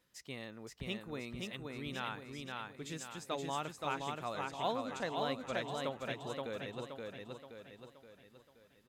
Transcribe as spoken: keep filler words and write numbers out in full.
skin with skin, pink wings pink and wings, green eyes, green eyes, which is just a lot of flashing colors, all of which I like, but I just don't think look good. They look good. They look good. They look good. They look good.